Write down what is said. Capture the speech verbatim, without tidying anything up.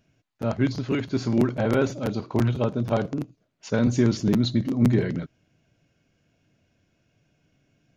Da Hülsenfrüchte sowohl Eiweiß als auch Kohlenhydrate enthalten, seien sie als Lebensmittel ungeeignet.